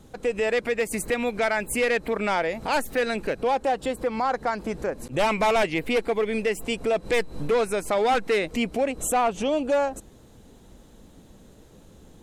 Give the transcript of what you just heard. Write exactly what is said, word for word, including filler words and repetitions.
de repede sistemul garanție-returnare, astfel încât toate aceste mari cantități de ambalaje, fie că vorbim de sticlă, P E T, doză sau alte tipuri, să ajungă